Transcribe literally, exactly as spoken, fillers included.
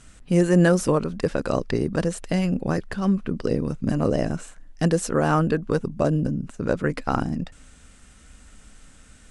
He is in no sort of difficulty, but is staying quite comfortably with Menelaus, and is surrounded with abundance of every kind.